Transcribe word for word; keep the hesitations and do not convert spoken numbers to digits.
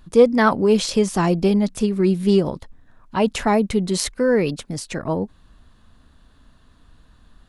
did not wish his identity revealed. I tried to discourage Mister O.